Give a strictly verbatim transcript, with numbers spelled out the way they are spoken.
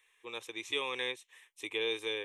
algunas ediciones, si quieres eh,